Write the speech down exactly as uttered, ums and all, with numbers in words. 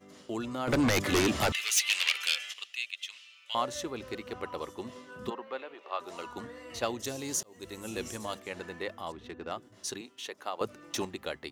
ഉൾനാടൻ മേഖലയിൽ അധിവസിക്കുന്നവർക്ക്, പ്രത്യേകിച്ചും പാർശ്വവൽക്കരിക്കപ്പെട്ടവർക്കും ദുർബല വിഭാഗങ്ങൾക്കും ശൗചാലയ സൗകര്യങ്ങൾ ലഭ്യമാക്കേണ്ടതിന്റെ ആവശ്യകത ശ്രീ ഷെഖാവത്ത് ചൂണ്ടിക്കാട്ടി.